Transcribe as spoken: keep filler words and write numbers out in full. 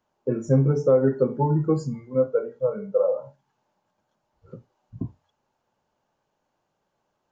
El centro está abierto al público sin ninguna tarifa de entrada.